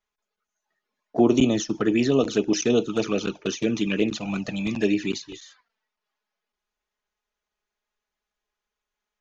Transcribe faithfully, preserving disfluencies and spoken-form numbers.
Coordina i supervisa l'execució de totes les actuacions inherents al manteniment d'edificis.